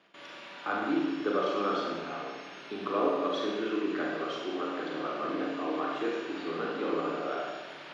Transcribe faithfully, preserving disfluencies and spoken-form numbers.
Àmbit de Barcelona Central: inclou els centres ubicats a les comarques de l'Anoia, el Bages, Osona i el Berguedà.